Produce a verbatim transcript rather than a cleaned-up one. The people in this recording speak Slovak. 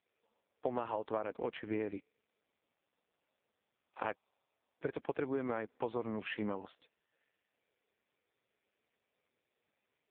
pomáha otvárať oči viery. A preto potrebujeme aj pozornú všímavosť.